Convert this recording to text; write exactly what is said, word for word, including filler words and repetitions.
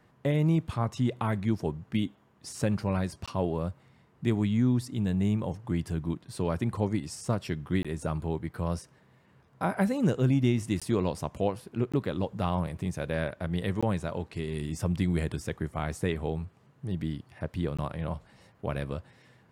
Any party argue for big centralized power, they will use in the name of greater good. So I think COVID is such a great example because I, I think in the early days, they still a lot of support. Look, look at lockdown and things like that. I mean, everyone is like, okay, it's something we had to sacrifice, stay at home, maybe happy or not, you know, whatever.